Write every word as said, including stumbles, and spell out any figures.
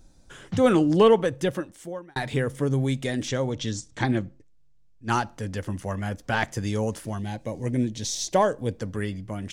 Doing a little bit different format here for the weekend show, which is kind of not the different format. It's back to the old format, but we're going to just start with the Brady Bunch